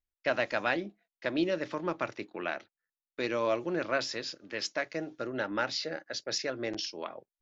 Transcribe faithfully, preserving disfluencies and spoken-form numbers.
Cada cavall camina de forma particular, però algunes races destaquen per una marxa especialment suau.